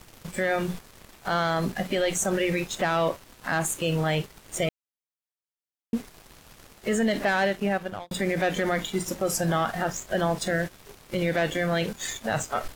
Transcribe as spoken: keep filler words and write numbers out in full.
room. Um, I feel like somebody reached out asking, like, saying, isn't it bad if you have an altar in your bedroom? Aren't you supposed to not have an altar in your bedroom? Like, that's not